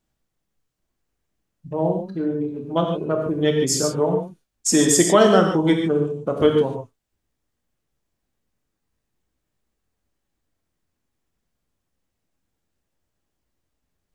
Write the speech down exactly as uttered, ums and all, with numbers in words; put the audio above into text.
Donc, euh, je commence avec la première question. Donc, c'est c'est quoi un algorithme d'après toi?